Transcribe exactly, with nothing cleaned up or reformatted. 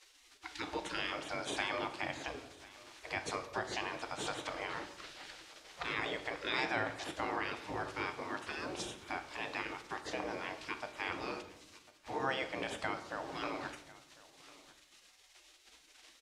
Couple times in the same location to get some friction into the system here. Now you can either just go around four or five more times without pinning down with friction and then cut the tail loop, or you can just go through one more